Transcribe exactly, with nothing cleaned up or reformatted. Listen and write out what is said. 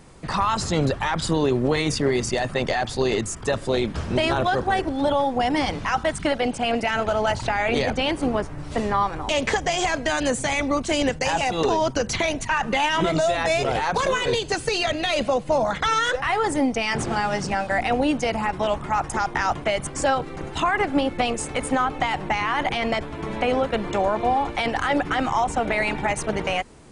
Costumes, absolutely way too racy. I think absolutely, it's definitely They not look like Little Women. Outfits could have been tamed down a little less gyrating. Yeah. The dancing was phenomenal. And could they have done the same routine if they absolutely. had pulled the tank top down yeah, a little exactly. bit? Right. What do I need to see your navel for, huh? I was in dance when I was younger, and we did have little crop top outfits. So part of me thinks it's not that bad and that they look adorable. And I'm, I'm also very impressed with the dance.